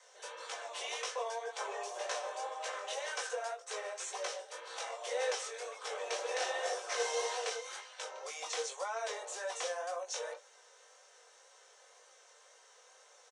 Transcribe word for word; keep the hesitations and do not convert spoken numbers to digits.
Keep on moving, can't stop dancing, get too grooving. We just ride into town, check